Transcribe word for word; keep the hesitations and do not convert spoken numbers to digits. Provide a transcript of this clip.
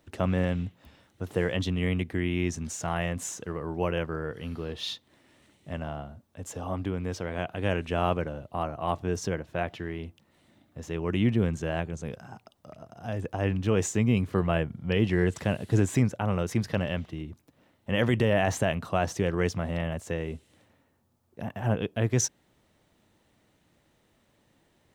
come in with their engineering degrees and science or, or whatever, English, and uh, I'd say, oh, I'm doing this, or I got, I got a job at a at an office or at a factory. They say, what are you doing, Zach? And I was like, I I enjoy singing for my major. It's kind of because it seems I don't know, it seems kind of empty. And every day I asked that in class too. I'd raise my hand. I'd say, I, I guess.